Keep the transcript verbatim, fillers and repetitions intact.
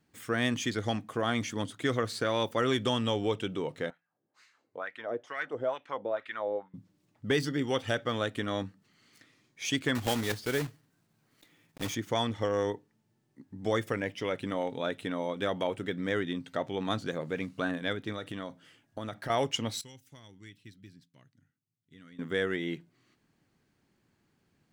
friend, she's at home crying, she wants to kill herself. I really don't know what to do, okay? Like, you know, I try to help her, but like, you know, basically what happened, like, you know, she came home yesterday and she found her boyfriend actually, like, you know, like, you know, they're about to get married in a couple of months. They have a wedding plan and everything, like, you know, on a couch, on a sofa with his business partner, you know, in a very